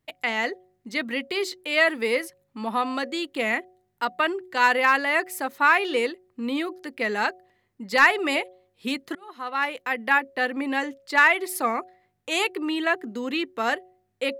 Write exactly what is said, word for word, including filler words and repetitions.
oil जे British Airways मोहम्मदीकेँ अपन कार्यालयक सफाई लेल नियुक्त कयलक, जाहिमे हीथ्रो हवाई अड्डा टर्मिनल चारि सँ एक मीलक दूरी पर